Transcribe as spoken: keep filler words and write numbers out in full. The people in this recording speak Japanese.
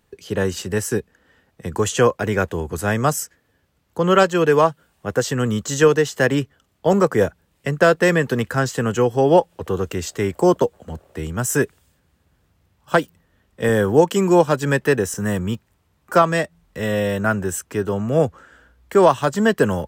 平石です。ご視聴ありがとうございます。このラジオでは私の日常でしたり、音楽やエンターテインメントに関しての情報をお届けしていこうと思っています。はい、えー、ウォーキングを始めてですね、みっかめ、えー、なんですけども、今日は初めての